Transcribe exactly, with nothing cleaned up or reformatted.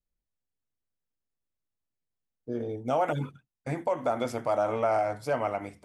Sí, no, bueno, es, es importante separar la, se llama la amistad